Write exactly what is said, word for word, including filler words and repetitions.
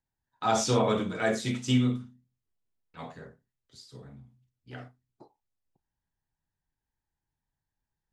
Ach so, aber du als fiktive. Okay, bist du ein. Ja.